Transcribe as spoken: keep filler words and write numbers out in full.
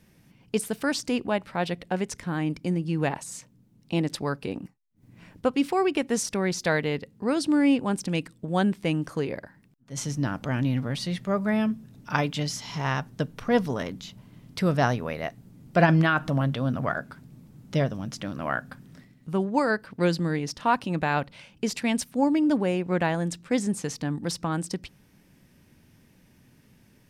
It's the first statewide project of its kind in the U S, and it's working. But before we get this story started, Rosemarie wants to make one thing clear. This is not Brown University's program. I just have the privilege to evaluate it. But I'm not the one doing the work. They're the ones doing the work. The work Rosemarie is talking about is transforming the way Rhode Island's prison system responds to people.